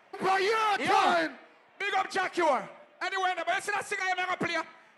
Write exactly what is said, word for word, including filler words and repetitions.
For your time. Big up Jackie. Anyway, but you see that singer I'm going to play.